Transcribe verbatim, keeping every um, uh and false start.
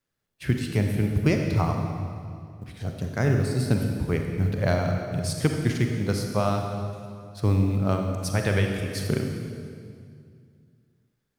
Ich würde dich gerne für ein Projekt haben. Habe ich gesagt, ja geil, was ist denn für ein Projekt? Dann hat er ein Skript geschickt und das war so ein ähm, Zweiter Weltkriegsfilm.